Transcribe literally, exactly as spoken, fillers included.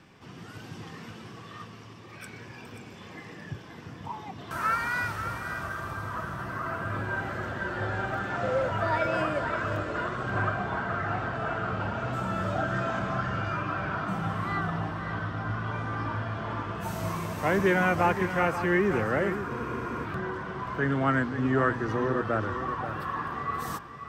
Right? They don't have Alcatraz here either, right? I think the one in New York is a little better.